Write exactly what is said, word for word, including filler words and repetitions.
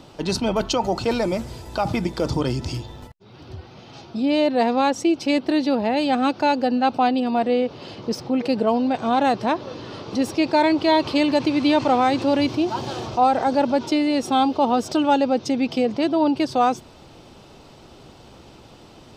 जिसमें बच्चों को खेलने में काफ़ी दिक्कत हो रही थी। ये रहवासी क्षेत्र जो है, यहाँ का गंदा पानी हमारे स्कूल के ग्राउंड में आ रहा था, जिसके कारण क्या खेल गतिविधियाँ प्रभावित हो रही थी। और अगर बच्चे शाम को हॉस्टल वाले बच्चे भी खेलते तो उनके स्वास्थ्य